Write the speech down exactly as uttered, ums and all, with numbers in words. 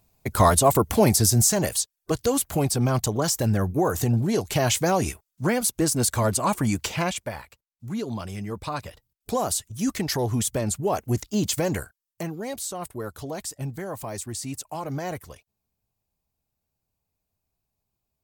Cards offer points as incentives, but those points amount to less than their worth in real cash value. Ramps Business Cards offer you cash back, real money in your pocket. Plus, you control who spends what with each vendor. And Ramps software collects and verifies receipts automatically.